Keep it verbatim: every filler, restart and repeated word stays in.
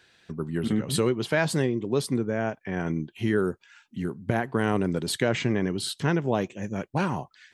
a number of years mm-hmm. ago. So it was fascinating to listen to that and hear your background and the discussion. And it was kind of like, I thought, wow,